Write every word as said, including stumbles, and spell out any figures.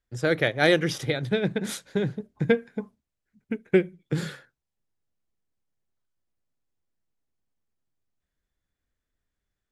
It's okay. I understand.